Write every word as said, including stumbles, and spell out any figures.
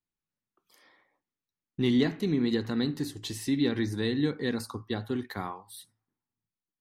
Negli attimi immediatamente successivi al risveglio era scoppiato il caos.